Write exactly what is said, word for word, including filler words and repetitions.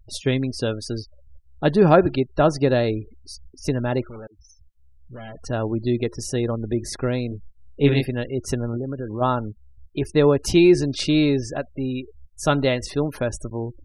streaming services. I do hope it get, does get a cinematic release, that uh, we do get to see it on the big screen, even if in a, it's in a limited run. If there were tears and cheers at the Sundance Film Festival,